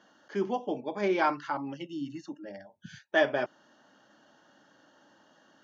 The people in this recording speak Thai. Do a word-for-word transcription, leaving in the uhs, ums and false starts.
คือพวกผมก็พยายามทำให้ดีที่สุดแล้วแต่แบบ